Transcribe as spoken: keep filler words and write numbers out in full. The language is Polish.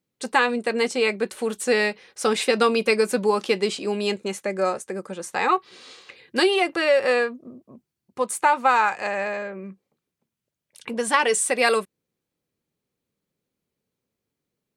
czytałam w internecie, jakby twórcy są świadomi tego, co było kiedyś i umiejętnie z tego, z tego korzystają. No i jakby e, podstawa, e, jakby zarys serialu